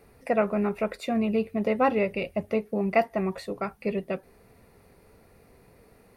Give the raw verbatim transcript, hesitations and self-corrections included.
Keskerakonna fraktsiooni liikmed ei varjagi, et tegu on kättemaksuga, kirjutab